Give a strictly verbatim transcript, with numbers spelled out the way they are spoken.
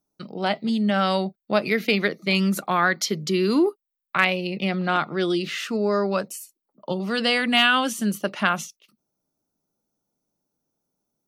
Let me know what your favorite things are to do. I am not really sure what's over there now since the past